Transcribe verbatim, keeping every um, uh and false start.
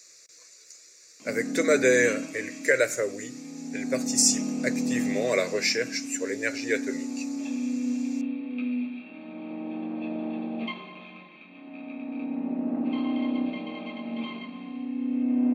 Avec Tomader El-Khalafawi, elle participe activement à la recherche sur l'énergie atomique.